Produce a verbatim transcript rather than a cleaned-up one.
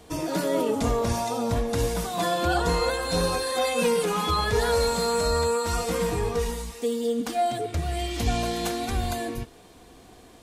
tiền giang